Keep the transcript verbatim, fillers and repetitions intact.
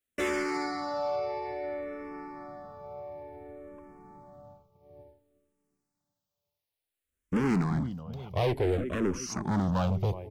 Aikojen alussa oli vain vettä.